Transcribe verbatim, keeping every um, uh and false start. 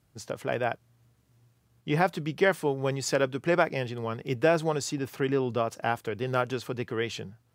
and stuff like that. You have to be careful when you set up the playback engine one. It does want to see the three little dots after. They're not just for decoration.